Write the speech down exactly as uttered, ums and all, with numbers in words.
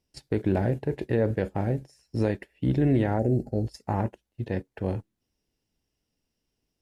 Dies begleitet er bereits seit vielen Jahren als Art Director.